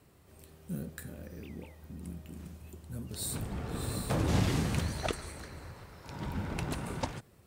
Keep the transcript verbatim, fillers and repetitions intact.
Okay, what can we do? Number six.